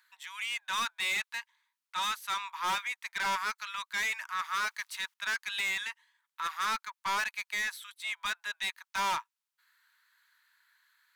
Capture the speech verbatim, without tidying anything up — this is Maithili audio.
मंजूरी दऽ देत तऽ संभावित ग्राहक लोकनि अहाँक क्षेत्रक लेल अहाँक पार्क के सूचीबद्ध देखता।